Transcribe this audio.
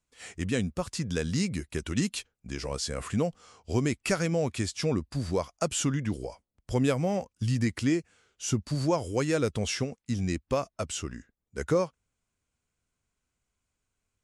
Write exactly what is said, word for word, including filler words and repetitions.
Eh bien, une partie de la Ligue catholique, des gens assez influents, remet carrément en question le pouvoir absolu du roi. Premièrement, l'idée clé, ce pouvoir royal, attention, il n'est pas absolu. D'accord ?